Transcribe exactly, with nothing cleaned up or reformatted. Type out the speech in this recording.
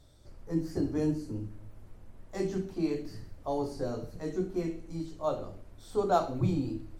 in Saint Vincent, educate ourselves, educate each other, so that we